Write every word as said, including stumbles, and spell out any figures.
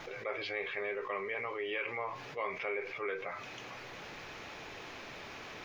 gracias al ingeniero colombiano Guillermo González Zuleta.